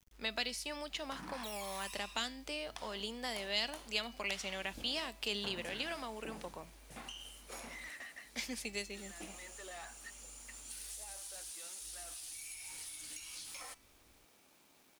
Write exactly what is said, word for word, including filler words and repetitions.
Me pareció mucho más como atrapante o linda de ver, digamos, por la escenografía, que el libro. El libro me aburrió un poco. Sí, te soy sincera. Realmente la, la adaptación, la